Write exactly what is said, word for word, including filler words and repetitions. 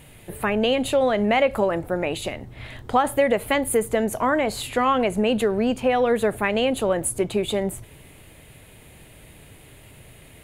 financial and medical information. Plus, their defense systems aren't as strong as major retailers or financial institutions.